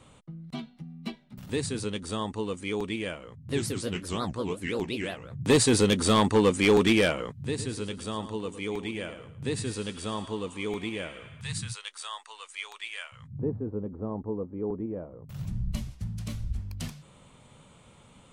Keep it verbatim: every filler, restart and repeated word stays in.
This is an example of the audio. This is an example of the audio. This is an example of the audio. This is an example of the audio. This is an example of the audio. This is an example of the audio. This is an example of the audio.